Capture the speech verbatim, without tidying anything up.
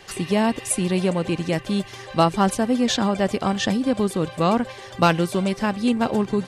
شخصیت، سیره مدیریتی و فلسفه شهادت آن شهید بزرگوار بر لزوم تبیین و الگو